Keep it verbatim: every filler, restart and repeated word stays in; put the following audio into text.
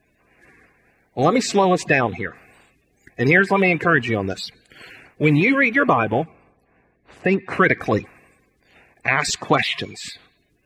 Well, let me slow us down here. And here's, let me encourage you on this. When you read your Bible, think critically. Ask questions.